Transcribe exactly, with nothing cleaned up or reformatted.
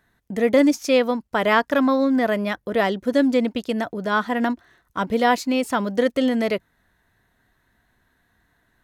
ദൃഢനിശ്ചയവും പരാക്രമവും നിറഞ്ഞ ഒരു അത്ഭുതം ജനിപ്പിക്കുന്ന ഉദാഹരണം അഭിലാഷിനെ സമുദ്രത്തിൽ നിന്ന് രക്ഷപ്പെടുത്തിയ